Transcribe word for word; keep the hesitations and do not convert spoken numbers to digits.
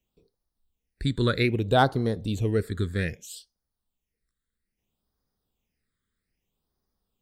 people are able to document these horrific events.